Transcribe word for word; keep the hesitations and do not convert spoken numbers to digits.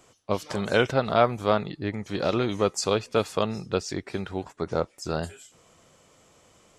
Auf dem Elternabend waren irgendwie alle überzeugt davon, dass ihr Kind hochbegabt sei.